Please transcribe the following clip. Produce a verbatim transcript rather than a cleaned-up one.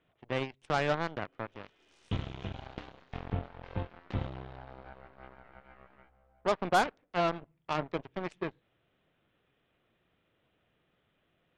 Today, try your hand at project. Welcome back. Um, I'm going to finish this